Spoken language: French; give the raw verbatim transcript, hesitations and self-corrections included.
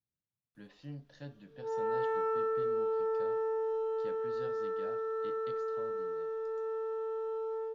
Le film traite du personnage de Pepe Mujica qui à plusieurs égards est extraordinaire.